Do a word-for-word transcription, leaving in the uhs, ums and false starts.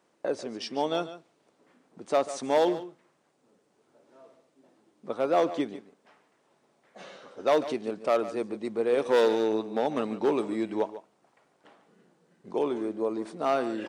עשרים ושמונה, בצד שמאל, וחז"ל כיוונים. חז"ל כיוונים לתאר את זה בדיברי אחד, מה אומרים גולה וידוע. גולה וידוע לפני,